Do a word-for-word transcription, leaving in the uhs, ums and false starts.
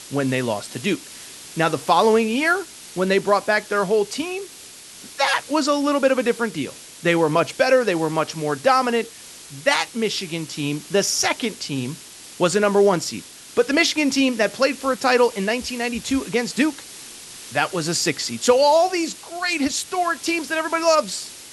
when they lost to Duke. Now, the following year, when they brought back their whole team, that was a little bit of a different deal. They were much better. They were much more dominant. That Michigan team, the second team, was a number one seed. But the Michigan team that played for a title in nineteen ninety-two against Duke, that was a six seed. So all these great historic teams that everybody loves,